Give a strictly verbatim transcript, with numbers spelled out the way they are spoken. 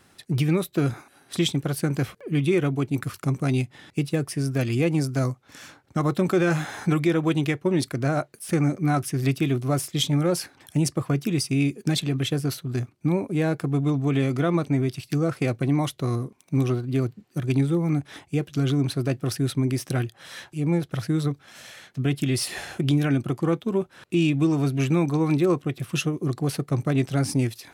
девяносто с лишним процентов людей, работников компании, эти акции сдали. Я не сдал. А потом, когда другие работники опомнились, когда цены на акции взлетели в двадцать с лишним раз, они спохватились и начали обращаться в суды. Ну, я как бы был более грамотный в этих делах, я понимал, что нужно это делать организованно. Я предложил им создать профсоюз «Магистраль». И мы с профсоюзом обратились в Генеральную прокуратуру, и было возбуждено уголовное дело против высшего руководства компании «Транснефть».